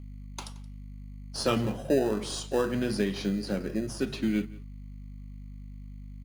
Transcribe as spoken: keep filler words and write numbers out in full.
Some horse organizations have instituted